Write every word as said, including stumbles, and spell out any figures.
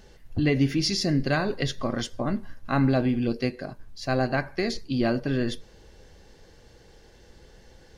L'edifici central es correspon amb la biblioteca, sala d'actes i altres espais.